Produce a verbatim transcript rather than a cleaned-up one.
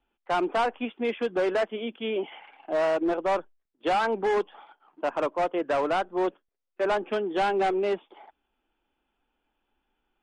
کمتر کشت میشد به علت ای که مقدار جنگ بود، تحرکات دولت بود. فعلا چون جنگ هم نیست،